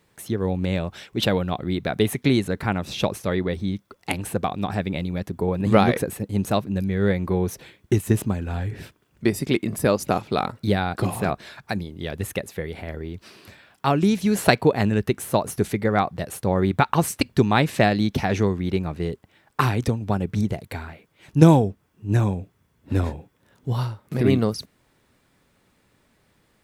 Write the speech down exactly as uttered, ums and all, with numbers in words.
six-year-old male, which I will not read, but basically it's a kind of short story where he angst about not having anywhere to go, and then he right. looks at himself in the mirror and goes, is this my life? Basically incel stuff lah. Yeah, God. incel. I mean, yeah, this gets very hairy. I'll leave you psychoanalytic thoughts to figure out that story, but I'll stick to my fairly casual reading of it. I don't want to be that guy. No, no, no. Wow, many Three. no's.